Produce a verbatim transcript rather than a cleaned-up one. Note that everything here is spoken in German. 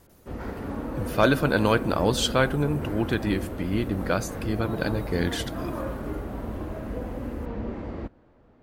Im Falle von erneuten Ausschreitungen droht der D F B dem Gastgeber mit einer Geldstrafe.